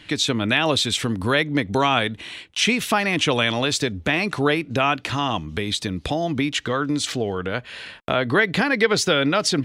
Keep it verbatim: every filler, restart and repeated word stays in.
Get some analysis from Greg McBride, Chief Financial Analyst at Bankrate dot com, based in Palm Beach Gardens, Florida. Uh, Greg, kind of give us the nuts and